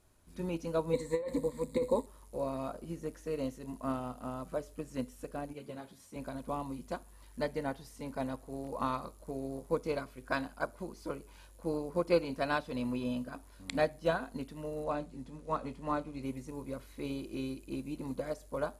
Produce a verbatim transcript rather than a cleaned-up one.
to meeting government is a Futeko or His Excellency uh, uh, Vice President second year Janatu Sinkana Twamuita, not Janatu Sinkana ku uh, ku Hotel Africana, uh, ku, sorry, ku Hotel International Muyenga. Mm. Najja nitumu nitumu nitumu nitumu bizibu byaffe ebiri mu diaspora